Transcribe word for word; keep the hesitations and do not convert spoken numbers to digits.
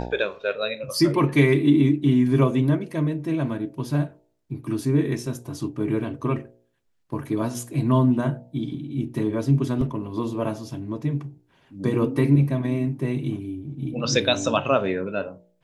pero la verdad que no lo Sí, sabía. porque hi- hidrodinámicamente la mariposa inclusive es hasta superior al crawl, porque vas en onda y, y te vas impulsando con los dos brazos al mismo tiempo. Pero Mm. técnicamente y, Uno se cansa más y- rápido, claro.